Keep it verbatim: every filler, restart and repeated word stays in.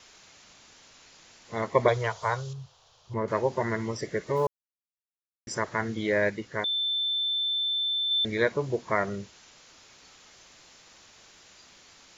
uh, kebanyakan menurut aku pemain musik itu misalkan dia dikasih dilihat tuh bukan